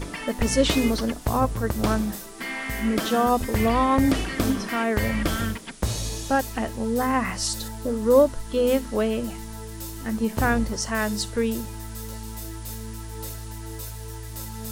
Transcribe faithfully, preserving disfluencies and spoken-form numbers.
The position was an awkward one, and the job long and tiring. But at last the rope gave way, and he found his hands free.